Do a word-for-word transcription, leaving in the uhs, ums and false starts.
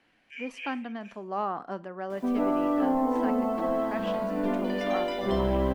This fundamental law of the relativity of psychical impressions controls our whole life.